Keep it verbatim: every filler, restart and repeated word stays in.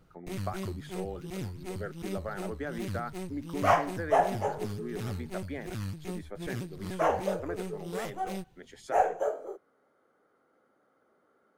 con un pacco di soldi, con dover lavorare la propria vita, mi concentrerebbe per costruire una vita piena, soddisfacente, dove i soldi certamente sono un mezzo necessario,